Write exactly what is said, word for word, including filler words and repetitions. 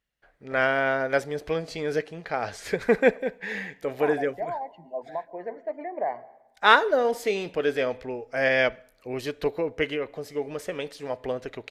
na, nas minhas plantinhas aqui em casa. Então, por Ah, mas é exemplo. ótimo. Alguma coisa você deve lembrar. Ah, não, sim, por exemplo, é, hoje eu, tô, co- eu peguei, eu consegui algumas sementes de uma planta que eu